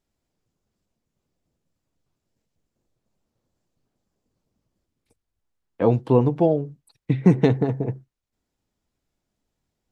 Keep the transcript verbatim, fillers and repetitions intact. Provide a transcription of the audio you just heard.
É um plano bom.